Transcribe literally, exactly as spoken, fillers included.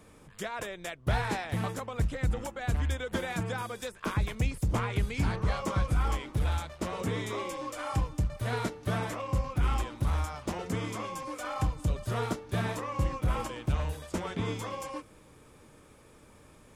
Got in that bag. A couple of cans of whoop ass. You did a good ass job of just eyeing me, spying me. I got my twin clock Brody. Cock back. Me and my homies. So drop that. We rolling on twenty.